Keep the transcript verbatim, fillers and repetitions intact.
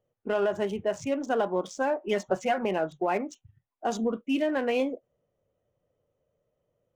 Però les agitacions de la borsa, i especialment els guanys, esmortiren en ell